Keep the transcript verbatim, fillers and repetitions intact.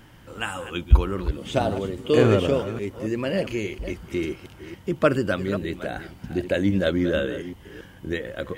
el color de los árboles, todo es eso, este, de manera que este, es parte también de esta, de esta linda vida de, de